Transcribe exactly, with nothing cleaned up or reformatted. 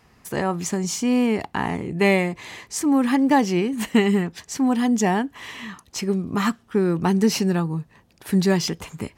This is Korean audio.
어요, 미선 씨. 아, 네. 스물한 가지, 스물한 잔. 지금 막 그 만드시느라고 분주하실 텐데.